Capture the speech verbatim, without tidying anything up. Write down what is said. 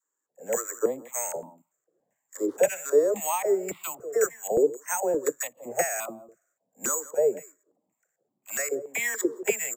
and there was a great calm. And he said unto them, Why are ye so fearful? How is it that ye have no faith? And they feared exceedingly.